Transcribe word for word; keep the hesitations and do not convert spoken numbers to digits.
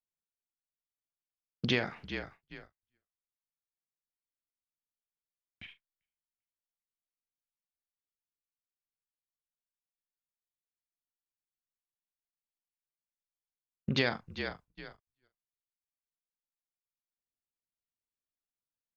Ya, ya, ya. Ya, ya, ya.